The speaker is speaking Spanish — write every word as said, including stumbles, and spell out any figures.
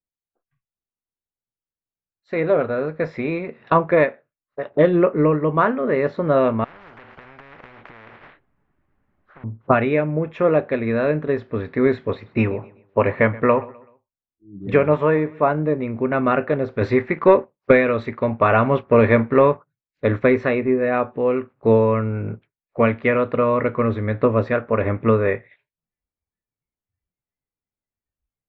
Sí, la verdad es que sí, aunque eh, el- lo, lo- lo malo de eso nada más varía mucho la calidad entre dispositivo y dispositivo. Por ejemplo, yo no Ya. soy fan de ninguna marca en específico, pero si comparamos, por ejemplo, el Face I D de Apple con cualquier otro reconocimiento facial, por ejemplo, de